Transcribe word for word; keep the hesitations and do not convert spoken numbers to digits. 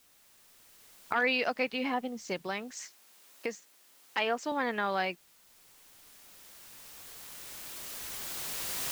Are you okay? Do you have any siblings? Because I also want to know, like,